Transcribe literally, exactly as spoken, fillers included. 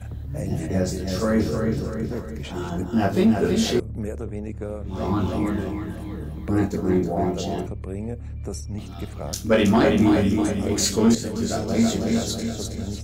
And as the treasurer, and I think that she mehr oder weniger verbringe, das nicht gefragt wird. But it might be exclusive to that language.